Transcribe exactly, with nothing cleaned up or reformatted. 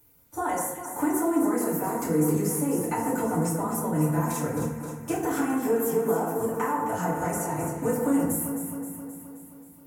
Plus, Quince only works with factories that use safe, ethical, and responsible manufacturing. Get the high-end goods you love without the high price tag with Quince.